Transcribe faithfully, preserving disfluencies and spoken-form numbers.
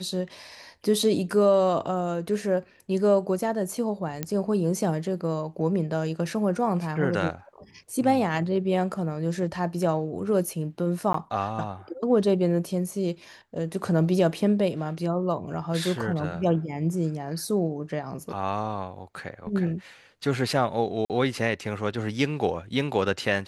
是，就是一个呃，就是一个国家的气候环境会影响这个国民的一个生活状态，或者比如是的，说西班嗯牙这边可能就是它比较热情奔放，然后啊，德国这边的天气，呃，就可能比较偏北嘛，比较冷，然后就可能比是的。较严谨严肃这样子。啊，OK OK，嗯，就是像我我我以前也听说，就是英国英国的天